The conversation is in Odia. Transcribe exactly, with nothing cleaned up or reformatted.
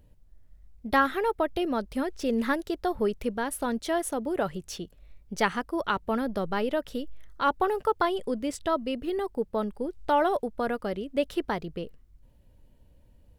ଡାହାଣ ପଟେ ମଧ୍ୟ ଚିହ୍ନାଙ୍କିତ ହୋଇଥିବା ସଞ୍ଚୟସବୁ ରହିଛି, ଯାହାକୁ ଆପଣ ଦବାଇ ରଖି ଆପଣଙ୍କ ପାଇଁ ଉଦ୍ଦିଷ୍ଟ ବିଭିନ୍ନ କୁପନ୍‌କୁ ତଳ ଉପର କରି ଦେଖିପାରିବେ ।